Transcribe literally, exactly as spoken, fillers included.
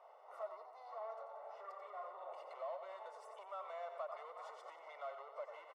Wovon leben wir hier heute? Ich glaube, dass es immer mehr patriotische Stimmen in Europa gibt.